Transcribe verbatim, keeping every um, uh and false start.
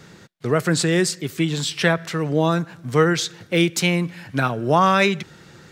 The reference is Ephesians chapter one, verse eighteen. Now, why do